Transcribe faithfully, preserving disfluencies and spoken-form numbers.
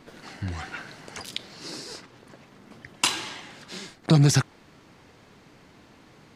¿Dónde está?